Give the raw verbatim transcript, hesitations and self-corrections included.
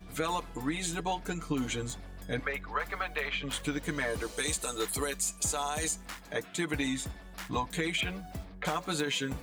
develop reasonable conclusions, and make recommendations to the commander based on the threat's size, activities, location, composition,